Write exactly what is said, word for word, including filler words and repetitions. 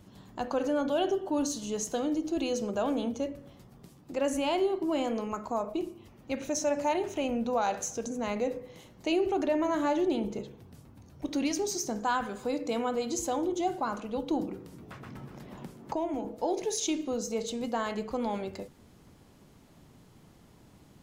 A coordenadora do curso de Gestão de Turismo da Uninter, Graziele Bueno Macopi, e a professora Karen Frame Duarte Sturzenegger têm um programa na Rádio Uninter. O turismo sustentável foi o tema da edição do dia quatro de outubro. Como outros tipos de atividade econômica